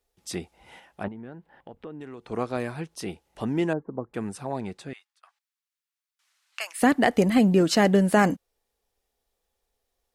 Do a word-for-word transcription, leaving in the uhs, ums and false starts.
있지, 아니면 없던 일로 돌아가야 할지 번민할 수밖에 없는 상황에 처해 있죠. Cảnh sát đã tiến hành điều tra đơn giản.